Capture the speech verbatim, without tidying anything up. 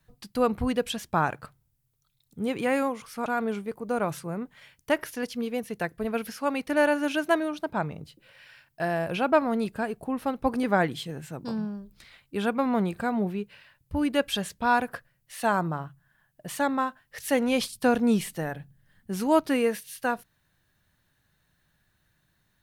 tytułem Pójdę przez park. Nie, ja ją już słyszałam już w wieku dorosłym. Tekst leci mniej więcej tak, ponieważ wysłałam jej tyle razy, że znam ją już na pamięć. E, żaba Monika i Kulfon pogniewali się ze sobą. Mm. I żaba Monika mówi, pójdę przez park sama. Sama chcę nieść tornister. Złoty jest staw